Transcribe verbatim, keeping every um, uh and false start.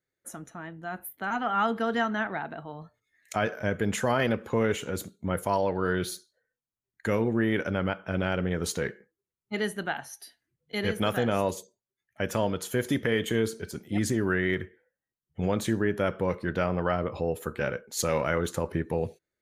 sometime. That's that. I'll go down that rabbit hole. I, I've been trying to push as my followers go read an Anatomy of the State. It is the best. It if is nothing best. else, I tell them it's fifty pages. It's an yep. easy read. And once you read that book, you're down the rabbit hole. Forget it. So I always tell people,